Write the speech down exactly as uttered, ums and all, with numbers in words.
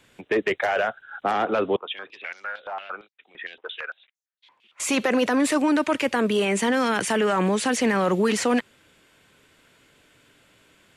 de, de cara a las votaciones que se van a dar en las comisiones terceras. Sí, permítame un segundo porque también saludamos al senador Wilson